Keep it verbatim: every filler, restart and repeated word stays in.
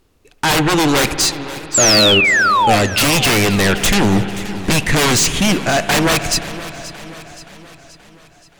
I really liked uh, uh, J J in there too, because he, I, I liked